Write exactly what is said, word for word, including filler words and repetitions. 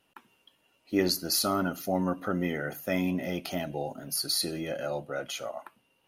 He is the son of former Premier Thane A. Campbell and Cecilia L. Bradshaw.